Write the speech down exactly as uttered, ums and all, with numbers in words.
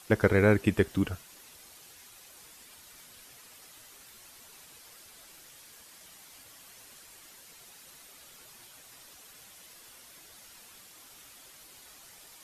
la carrera de arquitectura.